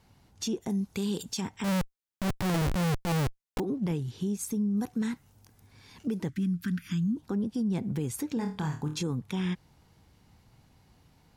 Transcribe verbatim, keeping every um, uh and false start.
tri ân thế hệ cha anh cũng đầy hy sinh mất mát. Biên tập viên Vân Khánh có những ghi nhận về sức lan tỏa của trường ca